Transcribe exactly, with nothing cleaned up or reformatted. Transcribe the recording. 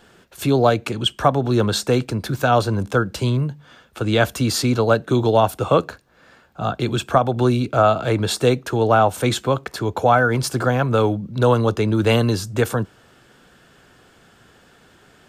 feel like it was probably a mistake in two thousand thirteen for the F T C to let Google off the hook. Uh, it was probably uh, a mistake to allow Facebook to acquire Instagram, though knowing what they knew then is different.